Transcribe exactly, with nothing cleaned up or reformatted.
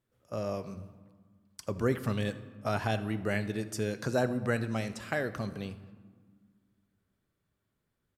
um, a break from it, I had rebranded it to, because I rebranded my entire company